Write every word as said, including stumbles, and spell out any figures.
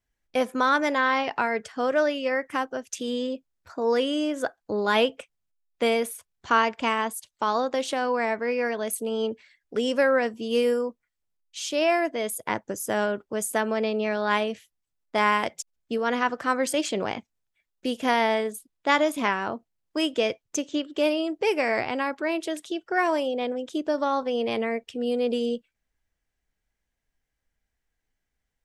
If Mom and I are totally your cup of tea, please like this podcast, follow the show wherever you're listening, leave a review, share this episode with someone in your life that you want to have a conversation with, because that is how we get to keep getting bigger and our branches keep growing and we keep evolving and our community